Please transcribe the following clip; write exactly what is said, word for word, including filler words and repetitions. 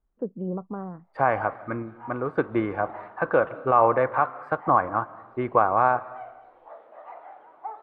ฝึกดีมากใช่ครับมันมันรู้สึกดีครับถ้าเกิดเราได้พักสักหน่อยเนาะดีกว่าว่า